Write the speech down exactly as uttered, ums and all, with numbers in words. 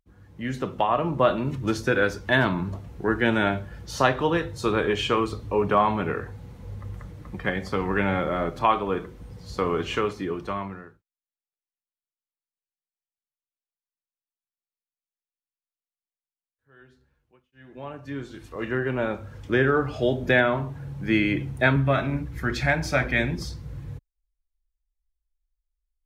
Use the bottom button listed as M. We're gonna cycle it so that it shows odometer. Okay, so we're gonna uh, toggle it so it shows the odometer. What you want to do is if, you're gonna later hold down the M button for ten seconds.